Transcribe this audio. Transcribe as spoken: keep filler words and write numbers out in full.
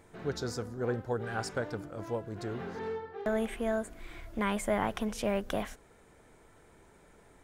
which is a really important aspect of, of what we do. It really feels nice that I can share a gift.